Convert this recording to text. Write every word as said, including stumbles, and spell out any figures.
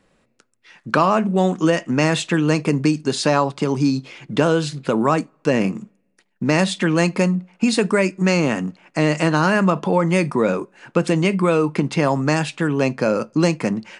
God won't let Master Lincoln beat the South till he does the right thing. Master Lincoln, he's a great man, and, and I am a poor Negro, but the Negro can tell Master Lincoln